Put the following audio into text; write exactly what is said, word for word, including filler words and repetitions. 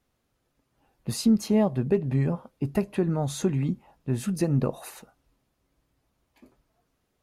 Le cimetière de Bedburg est actuellement celui de Zützendorf.